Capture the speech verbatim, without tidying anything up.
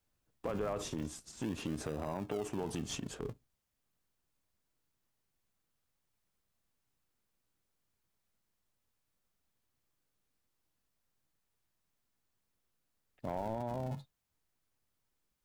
不然就要骑自己骑车，好像多数都自己骑车。哦。